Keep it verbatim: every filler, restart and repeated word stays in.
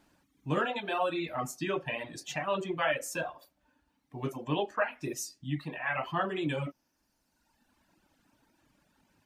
Learning a melody on steel pan is challenging by itself, but with a little practice, you can add a harmony note